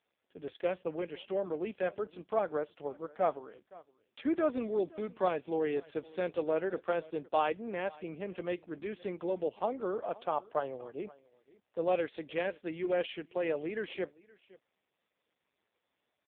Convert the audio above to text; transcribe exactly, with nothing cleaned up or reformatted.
to discuss the winter storm relief efforts and progress toward recovery. Two dozen World Food Prize laureates have sent a letter to President Biden asking him to make reducing global hunger a top priority. The letter suggests the U S should play a leadership